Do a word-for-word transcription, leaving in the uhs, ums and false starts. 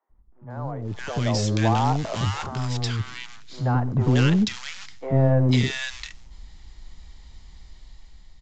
Now I spend a spend lot of time, time not doing, not doing and, and